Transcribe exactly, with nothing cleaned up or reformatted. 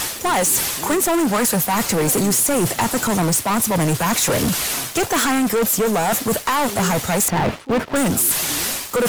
Plus, Quince only works with factories that use safe, ethical, and responsible manufacturing. Get the high-end goods you'll love without the high price tag with Quince. Go to